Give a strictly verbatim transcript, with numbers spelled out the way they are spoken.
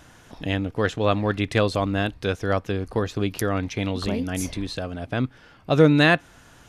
And, of course, we'll have more details on that uh, throughout the course of the week here on Channel Z ninety-two point seven F M. Other than that,